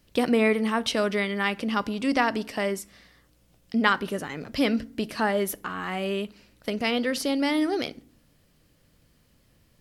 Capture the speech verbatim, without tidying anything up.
get married and have children, and I can help you do that because, not because I'm a pimp, because I think I understand men and women.